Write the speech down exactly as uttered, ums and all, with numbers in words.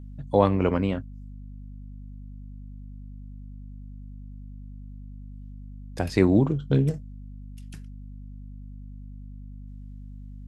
o anglomanía. ¿Estás seguro? ¿Soy yo?